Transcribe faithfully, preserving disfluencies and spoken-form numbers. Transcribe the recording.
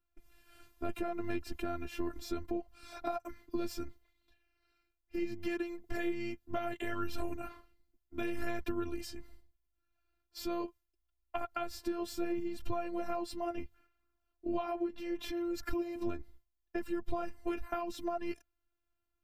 That kind of makes it kind of short and simple. Uh, listen, he's getting paid by Arizona. They had to release him. So, I, I still say he's playing with house money. Why would you choose Cleveland if you're playing with house money?